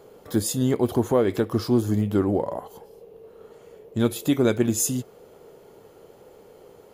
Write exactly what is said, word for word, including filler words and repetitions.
signé autrefois avec quelque chose venu de Loire. Une entité qu'on appelle ici